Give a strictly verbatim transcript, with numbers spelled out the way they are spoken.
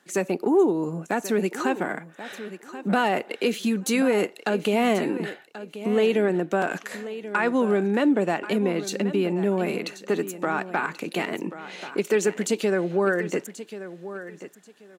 Because I think, ooh, that's really clever. Ooh, that's really clever. But if you do but it again, do it again later in the book, in I will book, remember that image remember and be annoyed that, that it's brought back again. Brought back if there's a particular word that's particular word that's particular